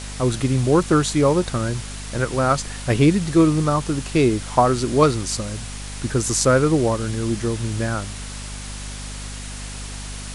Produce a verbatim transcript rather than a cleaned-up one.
I was getting more thirsty all the time, and at last I hated to go to the mouth of the cave, hot as it was inside, because the sight of the water nearly drove me mad.